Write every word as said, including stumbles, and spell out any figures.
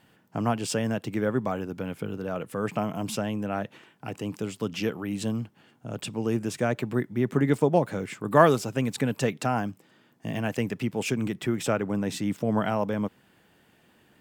I'm not just saying that to give everybody the benefit of the doubt at first. I'm, I'm saying that I, I think there's legit reason uh, to believe this guy could be a pretty good football coach. Regardless, I think it's going to take time, and I think that people shouldn't get too excited when they see former Alabama